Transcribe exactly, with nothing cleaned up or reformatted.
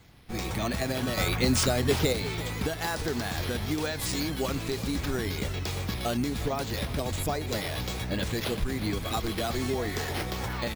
Week on M M A Inside the Cage, the aftermath of U F C one fifty-three, a new project called Fightland, an official preview of Abu Dhabi Warriors.